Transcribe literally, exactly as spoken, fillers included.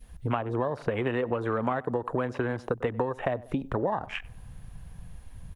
You might as well say that it was a remarkable coincidence that they both had feet to wash.